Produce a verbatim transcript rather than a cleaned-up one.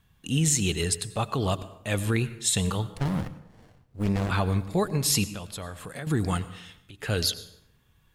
easy it is to buckle up every single time. We know how important seatbelts are for everyone because